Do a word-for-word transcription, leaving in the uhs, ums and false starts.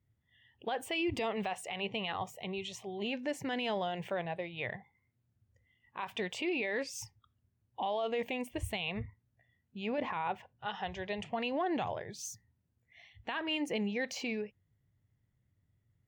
Let's say you don't invest anything else and you just leave this money alone for another year. After two years, all other things the same, you would have one hundred twenty-one dollars. That means in year two,